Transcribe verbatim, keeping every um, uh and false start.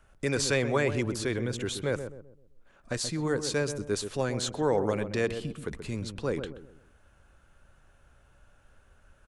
In the same way, he would say to Mister Smith, "I see where it says that this flying squirrel run a dead heat for the king's plate.